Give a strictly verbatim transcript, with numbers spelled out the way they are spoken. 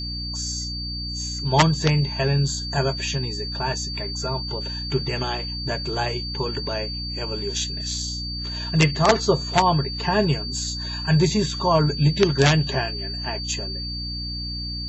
Mount Saint Helens eruption is a classic example to deny that lie told by evolutionists. And it also formed canyons, and this is called Little Grand Canyon actually.